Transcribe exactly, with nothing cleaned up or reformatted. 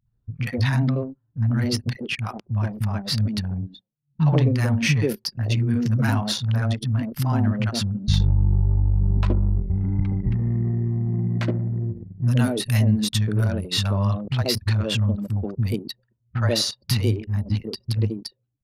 Eject handle and raise the pitch up by five semitones. Holding down Shift as you move the mouse allows you to make finer adjustments. The note ends too early, so I'll place the cursor on the fourth beat, press T and hit delete.